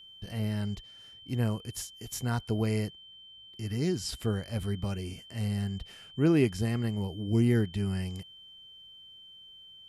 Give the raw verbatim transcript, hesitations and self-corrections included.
and you know, it's it's not the way it it is for everybody, and really examining what we're doing.